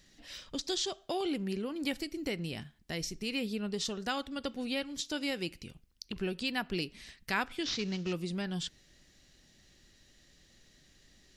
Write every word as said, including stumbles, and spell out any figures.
Ωστόσο, όλοι μιλούν για αυτή την ταινία. Τα εισιτήρια γίνονται sold out με το που βγαίνουν στο διαδίκτυο. Η πλοκή είναι απλή. Κάποιος είναι εγκλωβισμένος